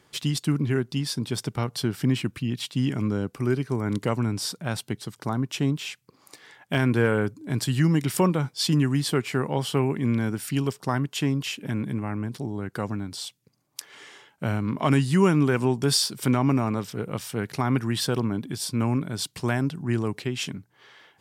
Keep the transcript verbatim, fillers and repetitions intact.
PhD student here at Dees and just about to finish your PhD on the political and governance aspects of climate change. And uh, and to you, Mikkel Funder, senior researcher also in uh, the field of climate change and environmental uh, governance. Um, on a U N level, this phenomenon of, of uh, climate resettlement is known as planned relocation.